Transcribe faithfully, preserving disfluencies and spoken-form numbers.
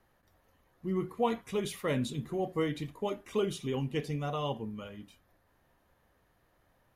We were quite close friends and cooperated quite closely on getting that album made.